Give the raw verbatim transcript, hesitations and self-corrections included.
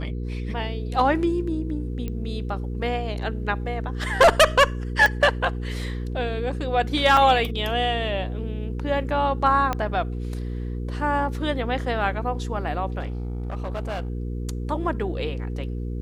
ไม่ไม่อ๋อมีมีมีมีมีปะแม่นับแม่ปะ เออก็คือมาเที่ยวอะไรเงี้ยแม่เพื่อนก็บ้างแต่แบบถ้าเพื่อนยังไม่เคยมาก็ต้องชวนหลายรอบหน่อยแล้วเขาก็จะต้องมาดูเองอ่ะจริง